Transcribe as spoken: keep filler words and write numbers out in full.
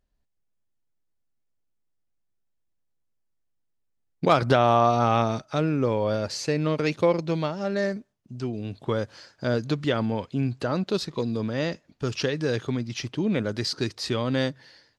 Guarda, allora, se non ricordo male, dunque, eh, dobbiamo intanto, secondo me, procedere, come dici tu, nella descrizione